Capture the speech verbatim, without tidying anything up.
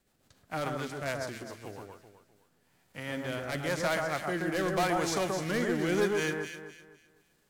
out of this passage before. And uh, I guess I, I figured everybody was so familiar with it that